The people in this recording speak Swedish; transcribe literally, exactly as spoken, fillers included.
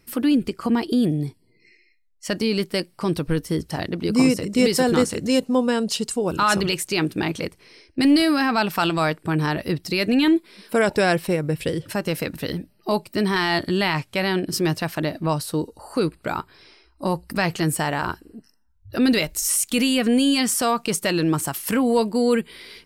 får du inte komma in. Så det är ju lite kontraproduktivt här. Det blir ju det, konstigt. Det, det, blir så väldigt, det är ett moment tjugotvå liksom. Ja, det blir extremt märkligt. Men nu har jag i alla fall varit på den här utredningen. För att du är feberfri. För att jag är feberfri. Och den här läkaren som jag träffade var så sjukt bra. Och verkligen så här, ja men du vet, skrev ner saker, ställde en massa frågor.